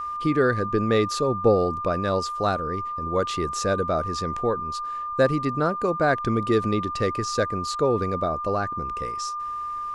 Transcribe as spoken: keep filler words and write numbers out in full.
Peter had been made so bold by Nell's flattery and what she had said about his importance that he did not go back to McGivney to take his second scolding about the Lackman case.